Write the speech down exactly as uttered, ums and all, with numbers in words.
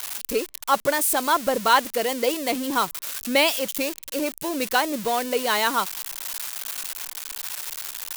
ਇੱਥੇ ਆਪਣਾ ਸਮਾਂ ਬਰਬਾਦ ਕਰਨ ਲਈ ਨਹੀਂ ਹਾਂ। ਮੈਂ ਇੱਥੇ ਇਹ ਭੂਮਿਕਾ ਨਿਭਾਉਣ ਲਈ ਆਇਆ ਹਾਂ।